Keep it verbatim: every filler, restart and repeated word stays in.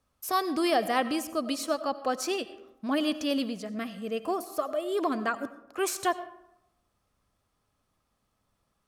सन् दुई हजार बिसको विश्वकपपछि मैले टेलिभिजनमा हेरेको सबैभन्दा उत्कृष्ट